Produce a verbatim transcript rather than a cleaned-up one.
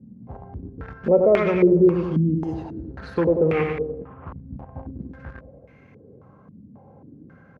На каждом из них есть, собственно,